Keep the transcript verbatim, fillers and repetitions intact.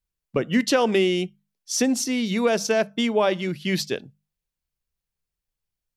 But you tell me, Cincy, U S F, B Y U, Houston.